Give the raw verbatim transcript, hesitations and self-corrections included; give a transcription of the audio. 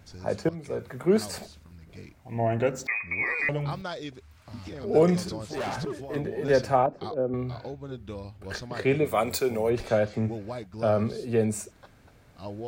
Hi Tim, seid gegrüßt. Moin Götz. Und ja, in, in der Tat ähm, relevante Neuigkeiten. Ähm, Jens,